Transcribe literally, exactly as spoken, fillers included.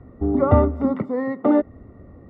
Got to take me.